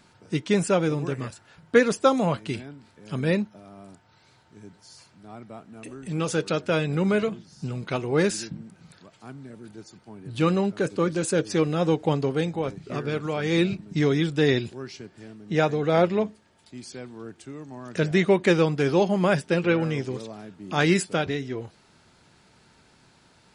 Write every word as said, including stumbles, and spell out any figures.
y quién sabe dónde más. Pero estamos aquí. Amén. Y no se trata de número, nunca lo es. Yo nunca estoy decepcionado cuando vengo a, a verlo a Él y oír de Él y adorarlo. Él dijo que donde dos o más estén reunidos, ahí estaré yo.